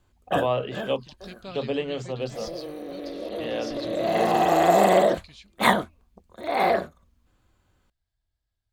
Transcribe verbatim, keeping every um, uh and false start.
Aber ich glaube, ich glaube, Bellingham ist da besser. Ja, sicher.